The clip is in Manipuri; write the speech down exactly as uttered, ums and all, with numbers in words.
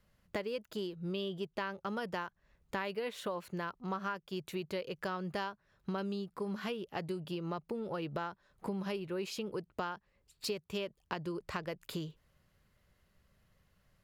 ꯇꯔꯦꯠꯀꯤ ꯃꯦꯒꯤ ꯇꯥꯡ ꯑꯃꯗ ꯇꯥꯏꯒꯔ ꯁ꯭ꯔꯣꯐꯅ ꯃꯍꯥꯛꯀꯤ ꯇ꯭ꯋꯤꯇꯔ ꯑꯦꯀꯥꯎꯟꯠꯗ ꯃꯃꯤ ꯀꯨꯝꯍꯩ ꯑꯗꯨꯒꯤ ꯃꯄꯨꯡ ꯑꯣꯏꯕ ꯀꯨꯝꯍꯩꯔꯣꯏꯁꯤꯡ ꯎꯠꯄ ꯆꯦꯊꯦꯠ ꯑꯗꯨ ꯊꯥꯒꯠꯈꯤ꯫